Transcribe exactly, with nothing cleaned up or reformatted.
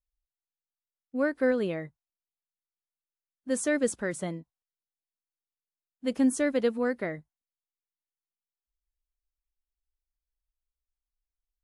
Work earlier. The service person. The conservative worker.